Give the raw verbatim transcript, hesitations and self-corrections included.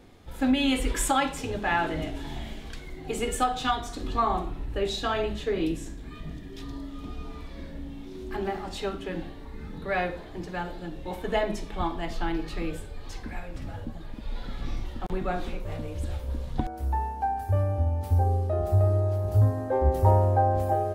For me, it's exciting about it is it's our chance to plant those shiny trees and let our children grow and develop them, or for them to plant their shiny trees, to grow and develop them. And we won't pick their leaves up.